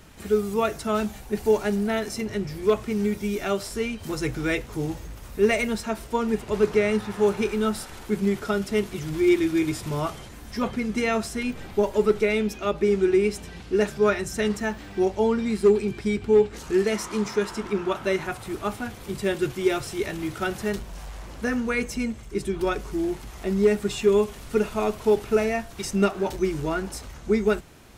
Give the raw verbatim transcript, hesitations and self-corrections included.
for the right time before announcing and dropping new D L C was a great call. Letting us have fun with other games before hitting us with new content is really really smart. Dropping D L C while other games are being released left, right and centre will only result in people less interested in what they have to offer in terms of D L C and new content. Them waiting is the right call, and yeah, for sure, for the hardcore player, it's not what we want. We want